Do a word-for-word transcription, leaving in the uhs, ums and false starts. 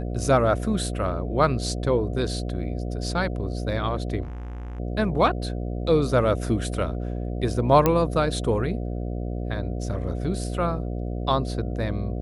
Zarathustra once told this to his disciples. They asked him, "And what, O Zarathustra, is the moral of thy story?" And Zarathustra answered them